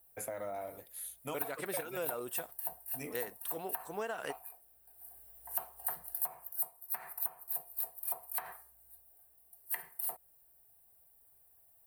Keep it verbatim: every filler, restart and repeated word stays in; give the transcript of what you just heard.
desagradable. No, pero ya que mencionas lo de la ducha, eh, ¿cómo, cómo era? Eh,